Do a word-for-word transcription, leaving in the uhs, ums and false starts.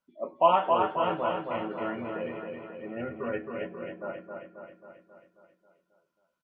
A spotlight shines during the day, an infrared camera at night.